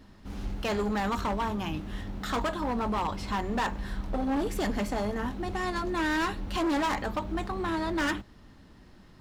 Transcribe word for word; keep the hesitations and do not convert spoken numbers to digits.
แกรู้ไหมว่าเขาว่าไงเขาก็โทรมาบอกฉันแบบโอ้ยเสียงใสๆเลยนะไม่ได้แล้วนะแค่นี้แหละแล้วก็ไม่ต้องมาแล้วนะ